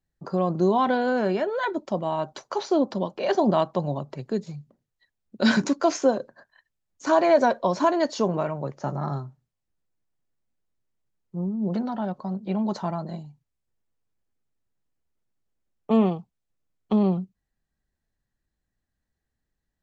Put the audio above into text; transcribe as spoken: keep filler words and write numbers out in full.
그런 느와르 옛날부터 막 투캅스부터 막 계속 나왔던 것 같아. 그지? 투캅스 살인의 자, 어, 살인의 추억 막 이런 거 있잖아. 음, 우리나라 약간 이런 거 잘하네. 응, 응.